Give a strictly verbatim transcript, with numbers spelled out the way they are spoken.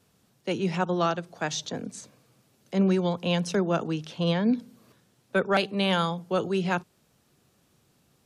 that you have a lot of questions, and we will answer what we can. But right now, what we have